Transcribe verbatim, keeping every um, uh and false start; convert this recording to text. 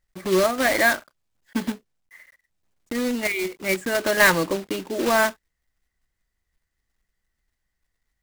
Hứa vậy đó. Chứ ngày ngày xưa tôi làm ở công ty cũ, a